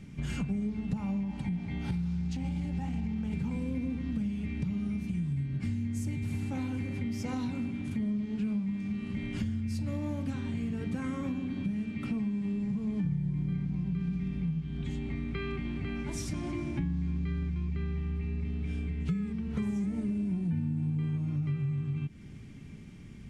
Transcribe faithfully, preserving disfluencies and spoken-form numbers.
Un partout, j'ai been make homemade perfume. Sit far from south from Joe, snow guide down with clothes. I said, you know.